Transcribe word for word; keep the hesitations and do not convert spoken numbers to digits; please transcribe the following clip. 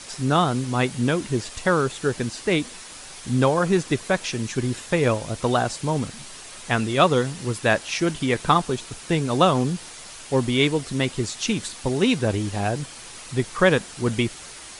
None might note his terror-stricken state, nor his defection should he fail at the last moment. And the other was that should he accomplish the thing alone, or be able to make his chiefs believe that he had, the credit would be